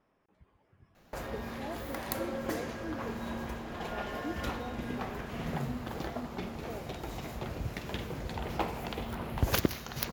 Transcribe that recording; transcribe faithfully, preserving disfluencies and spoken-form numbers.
The cat is so dreadful to me that it was my dream to feed her.